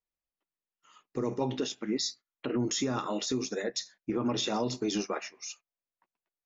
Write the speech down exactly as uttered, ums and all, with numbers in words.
Però poc després renuncià als seus drets i va marxar als Països Baixos.